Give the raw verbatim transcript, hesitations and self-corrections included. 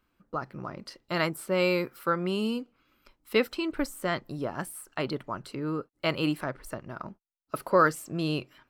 black and white. And I'd say for me, fifteen percent yes, I did want to, and eighty-five percent no. Of course, me